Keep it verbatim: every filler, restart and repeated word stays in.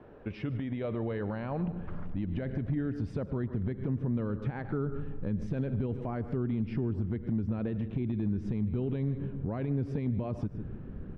It should be the other way around. The objective here is to separate the victim from their attacker, and Senate Bill five thirty ensures the victim is not educated in the same building, riding the same bus.